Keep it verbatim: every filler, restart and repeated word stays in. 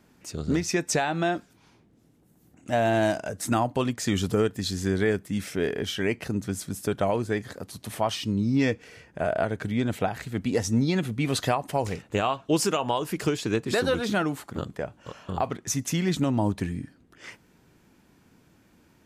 Also. Wir sind ja zusammen äh, in Napoli gewesen, und schon dort ist es relativ äh, erschreckend, was, was dort alles eigentlich, also du fährst nie äh, an einer grünen Fläche vorbei, also nie vorbei, wo es keinen Abfall hat. Ja, ausser am Amalfiküste, dort ist es ja, dort ist noch aufgeräumt, ja. ja. Aber sein Ziel ist noch mal drei.